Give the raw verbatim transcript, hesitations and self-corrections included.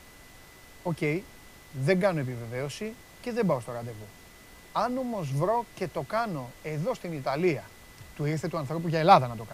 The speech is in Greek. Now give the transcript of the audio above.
οκ, okay, δεν κάνω επιβεβαίωση και δεν πάω στο ραντεβού. Αν όμως βρω και το κάνω εδώ στην Ιταλία, του ήρθε του ανθρώπου για Ελλάδα να το κάνει.